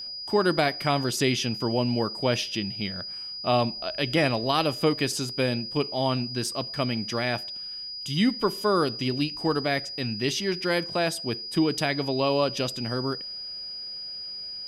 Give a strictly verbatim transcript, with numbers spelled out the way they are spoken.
quarterback conversation for one more question here. Um, again, a lot of focus has been put on this upcoming draft. Do you prefer the elite quarterbacks in this year's draft class with Tua Tagovailoa, Justin Herbert?